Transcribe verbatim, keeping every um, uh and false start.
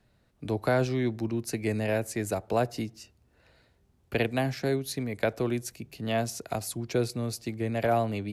Dokážu ju budúce generácie zaplatiť? Prednášajúcim je katolícky kňaz a v súčasnosti generálny